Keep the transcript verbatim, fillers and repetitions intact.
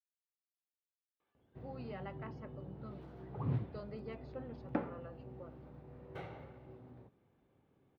Fui a la casa con Tom, donde Jackson los acorraló en su cuarto.